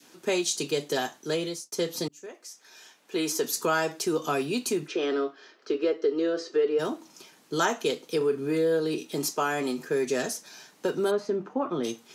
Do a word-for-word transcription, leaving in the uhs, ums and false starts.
page to get the latest tips and tricks. Please subscribe to our YouTube channel to get the newest video. Like it, it would really inspire and encourage us. But most importantly,